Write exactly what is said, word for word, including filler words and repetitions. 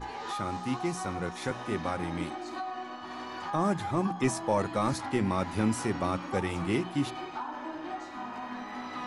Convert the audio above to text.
शांति के संरक्षक के बारे में। आज हम इस पॉडकास्ट के माध्यम से बात करेंगे कि